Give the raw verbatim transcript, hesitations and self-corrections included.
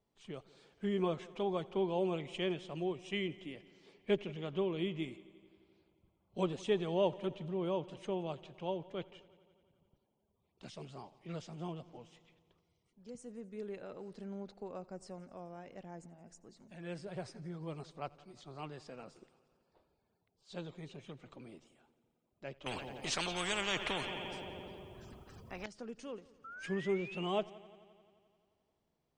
Ja, imaš toga i toga, Omar rečene, sam moj sin ti je. Eto da ga dole idi. Ovdje sjede u auto, eto ti broj auta, čovajte to auto, eto. Da sam znao, ili da sam znao da posjedi. Gdje ste vi bili u trenutku kad se on ovaj, raznio eksploziju? E, ne znam, ja sam bio gore na spratu, nisam znao da je se raznio. Sve dok nisam čuo preko medija. Da je to. Nisam mogao vjerovati da je to. A jeste li čuli? Čuli smo detonaciju.